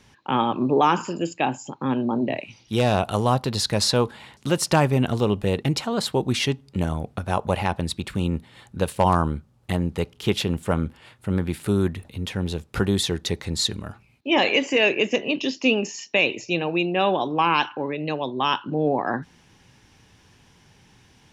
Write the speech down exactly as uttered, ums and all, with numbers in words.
Um, lots to discuss on Monday. Yeah, a lot to discuss. So let's dive in a little bit and tell us what we should know about what happens between the farm and the kitchen from, from maybe food in terms of producer to consumer. Yeah, it's a it's an interesting space. You know, we know a lot, or we know a lot more